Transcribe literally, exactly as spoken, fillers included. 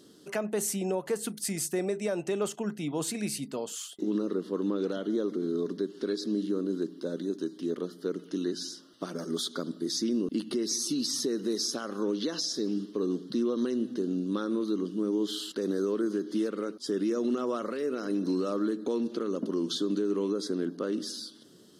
campesino que subsiste mediante los cultivos ilícitos. Una reforma agraria alrededor de tres millones de hectáreas de tierras fértiles para los campesinos y que si se desarrollasen productivamente en manos de los nuevos tenedores de tierra sería una barrera indudable contra la producción de drogas en el país.